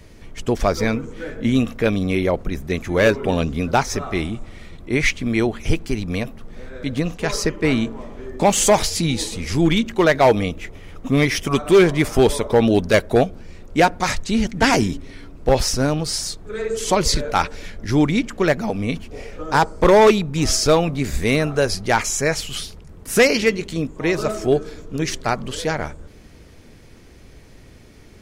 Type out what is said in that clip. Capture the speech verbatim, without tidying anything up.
Estou fazendo e encaminhei ao presidente Wellington Landim da C P I este meu requerimento, pedindo que a C P I consorcie-se jurídico-legalmente com estruturas de força como o DECOM e a partir daí possamos solicitar jurídico-legalmente a proibição de vendas de acessos, seja de que empresa for, no estado do Ceará.